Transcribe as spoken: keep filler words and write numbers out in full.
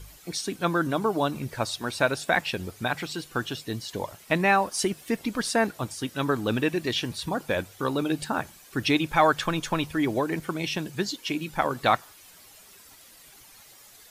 Sleep Number number one in customer satisfaction with mattresses purchased in-store. And now, save fifty percent on Sleep Number limited edition smart bed for a limited time. For J D Power twenty twenty-three award information, visit j d power dot com.